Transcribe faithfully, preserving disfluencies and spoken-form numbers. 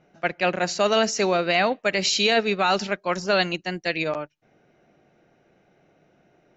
perquè el ressò de la seua veu pareixia avivar els records de la nit anterior.